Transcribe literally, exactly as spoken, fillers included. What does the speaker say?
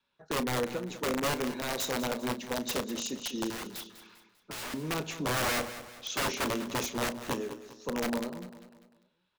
the Americans, where moving house on average once every six years, a much more socially disruptive phenomenon.